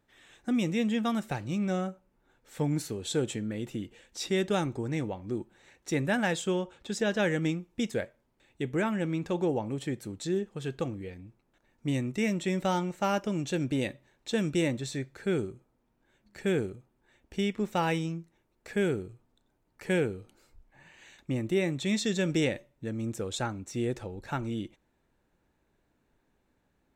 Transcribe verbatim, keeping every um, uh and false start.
那缅甸军方的反应呢？封锁社群媒体，切断国内网络，简单来说就是要叫人民闭嘴，也不让人民透过网络去组织或是动员。缅甸军方发动政变，政变就是 coup coup P 不发音 coup coup 缅甸军事政变，人民走上街头抗议。